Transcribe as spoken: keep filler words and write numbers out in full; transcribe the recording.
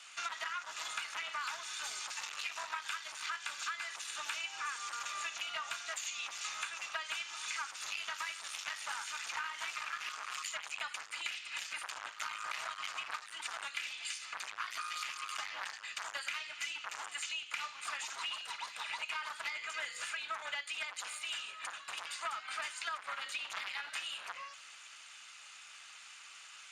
Immer darum, sich selber aussuchen. Hier, wo man alles hat und alles zum Leben hat. Wird jeder Unterschied zum Überlebenskampf. Jeder weiß es besser. Mach da länger an. Stell dich auf den Peak. Bist du bereit geworden, in die Boxen zu verkriechen. Alles sich richtig verändert. Das eine blieb, das Lied Augen verschrieben. Egal ob Alchemist, Freemo oder D M T C. Beat Rock, Questlove oder G K M P.